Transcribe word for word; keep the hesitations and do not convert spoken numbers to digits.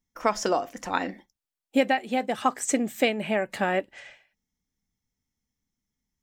cross a lot of the time. He had that. He had the Huxton Finn haircut.